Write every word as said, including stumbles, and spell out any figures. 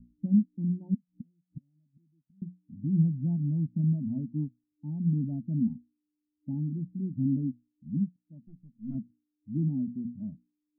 सन् उन्नाइस दुई हजार नौसम्म भएको आम निर्वाचनमा कांग्रेसले झण्डै बीस प्रतिशत मत गुमाएको छ।